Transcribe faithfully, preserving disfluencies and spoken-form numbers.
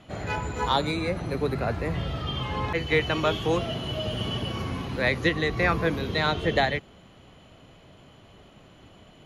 आ गई है, देखो दिखाते हैं गेट नंबर फोर। तो एग्जिट लेते हैं और फिर मिलते हैं आपसे डायरेक्ट।